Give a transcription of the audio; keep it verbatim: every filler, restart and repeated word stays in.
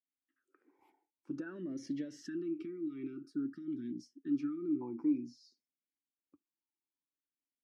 Fidelma suggests sending Carolina to a convent, and Geronimo agrees.